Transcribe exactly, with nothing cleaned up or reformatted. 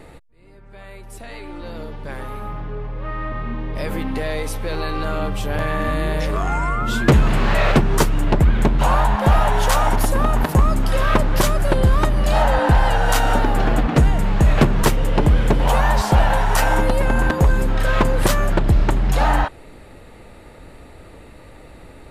Every day spilling up drain.